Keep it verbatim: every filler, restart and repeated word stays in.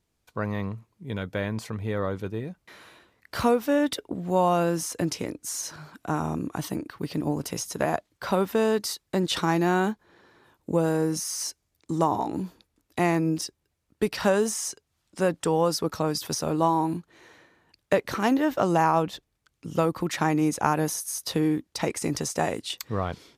bringing, you know, bands from here over there? COVID was intense. Um, I think we can all attest to that. COVID in China was long, and because the doors were closed for so long, it kind of allowed local Chinese artists to take centre stage. Right.